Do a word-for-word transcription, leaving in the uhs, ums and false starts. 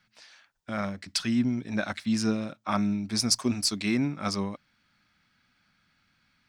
äh, getrieben, in der Akquise an Businesskunden zu gehen. Also